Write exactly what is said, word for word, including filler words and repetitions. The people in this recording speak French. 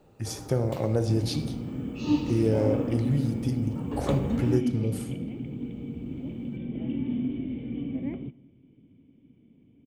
Et c'était un, un asiatique. Et, euh, et lui, il était mais, complètement fou.